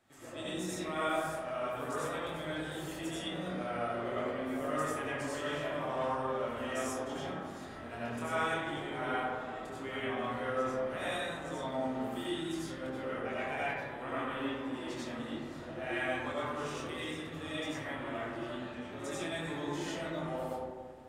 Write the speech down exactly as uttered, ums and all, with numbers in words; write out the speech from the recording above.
In Sigma, uh, the first time in twenty fifteen, uh, we were first a demonstration of our uh, V S solution. And at the time, you had to wear markers on hands, on feet, you had to wear a backpack, running the H M E. And what we're showcasing today is kind of like the ultimate evolution of